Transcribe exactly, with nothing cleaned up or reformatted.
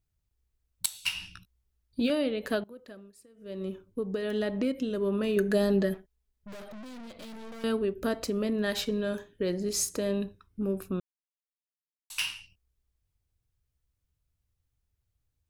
Yoweri Kaguta Museveni obedo ladit lobo me Uganda. Dok bende en loyo wi party me National Resistance Movement.